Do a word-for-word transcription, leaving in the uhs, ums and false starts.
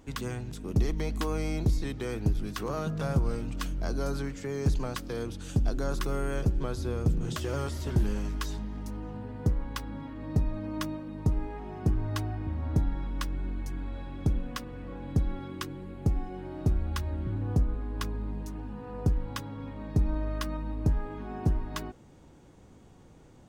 Could they be coincidence with what I went? I gotta retrace my steps, I gotta correct myself, it's just too late.